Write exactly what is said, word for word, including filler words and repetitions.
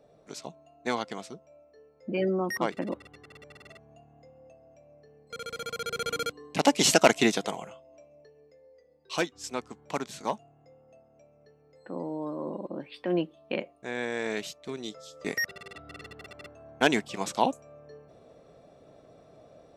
그래서電話かけます？電話かけろ。叩きしたから切れちゃったのかな。はい、スナックパルですが。と、人に聞け。えー、人に聞け。何を聞きますか？